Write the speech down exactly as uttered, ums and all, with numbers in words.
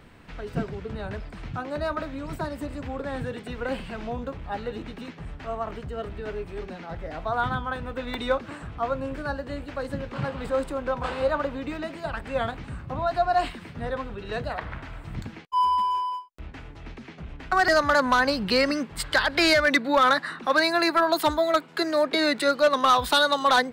പൈസ കൂട്ടുന്നതാണ്. അങ്ങനെ നമ്മുടെ വ്യൂസ് അനുസരിച്ച് കൂടുന്നതനുസരിച്ച് ഇവിടെ എമൗണ്ടും നല്ല രീതിക്ക് വർദ്ധിച്ച് വർദ്ധിച്ച് വർദ്ധിച്ച് കീറുന്നതാണ്. ഓക്കെ, അപ്പോൾ അതാണ് നമ്മുടെ ഇന്നത്തെ വീഡിയോ. അപ്പോൾ നിങ്ങൾക്ക് നല്ല രീതിക്ക് പൈസ കിട്ടുന്നതൊക്കെ വിശ്വസിച്ചുകൊണ്ട് നമ്മൾ നേരെ നമ്മുടെ വീഡിയോയിലേക്ക് കിടക്കുകയാണ്. അപ്പോൾ വെച്ചാൽ പോലെ നേരെ നമുക്ക് വീഡിയോയിലേക്ക് കിടക്കാം. അതുപോലെ നമ്മുടെ മണി ഗെയിമിംഗ് സ്റ്റാർട്ട് ചെയ്യാൻ വേണ്ടി പോവുകയാണ്. അപ്പോൾ നിങ്ങൾ ഇവിടെയുള്ള സംഭവങ്ങളൊക്കെ നോട്ട് ചെയ്ത് വെച്ചേക്കുക. നമ്മൾ അവസാനം നമ്മുടെ